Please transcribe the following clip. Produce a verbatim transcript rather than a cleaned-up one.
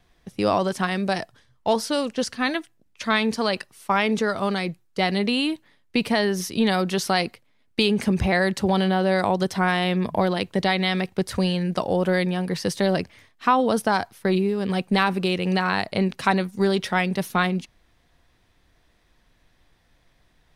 with you all the time, but also just kind of trying to like find your own identity, because, you know, just like being compared to one another all the time, or like the dynamic between the older and younger sister, like how was that for you, and like navigating that and kind of really trying to find